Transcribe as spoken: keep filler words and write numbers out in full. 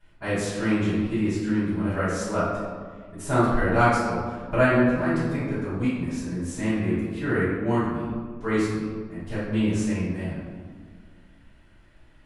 I had strange and hideous dreams whenever I slept. It sounds paradoxical, but I am inclined to think that the weakness and insanity of the curate warned me, braced me, and kept me a sane man.